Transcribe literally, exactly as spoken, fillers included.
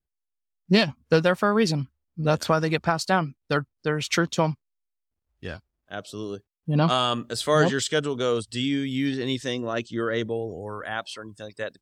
Yeah, they're there for a reason. That's why they get passed down. There, there's truth to them. Yeah, absolutely. You know, um, as far yep. as your schedule goes, do you use anything like Your Able or apps or anything like that to